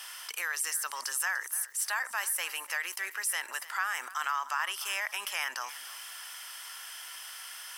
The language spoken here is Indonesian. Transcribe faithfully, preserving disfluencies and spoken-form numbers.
Irresistible desserts. Start by saving thirty-three percent with Prime on all body care and candle.